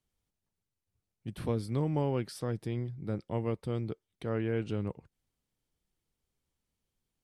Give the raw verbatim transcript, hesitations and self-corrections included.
It was no more exciting than overturned carriage and all.